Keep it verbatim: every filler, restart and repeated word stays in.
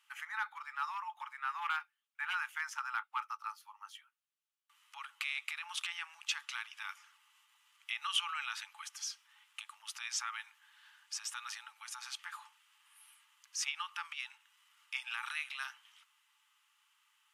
definir a coordinador o coordinadora de la defensa de la Cuarta Transformación. Porque queremos que haya mucha claridad, eh, no solo en las encuestas, que como ustedes saben, se están haciendo encuestas espejo, sino también en la regla